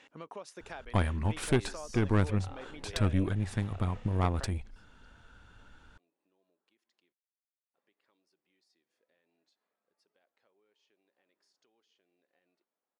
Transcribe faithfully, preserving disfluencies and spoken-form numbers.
I am not fit, dear brethren, to tell you anything about morality.